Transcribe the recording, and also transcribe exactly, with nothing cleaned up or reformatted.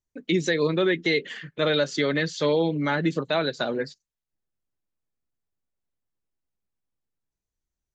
Y segundo, de que las relaciones son más disfrutables, ¿sabes?